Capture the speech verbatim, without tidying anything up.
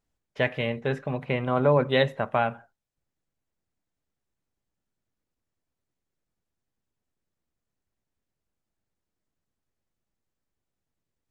ya que entonces como que no lo volví a destapar.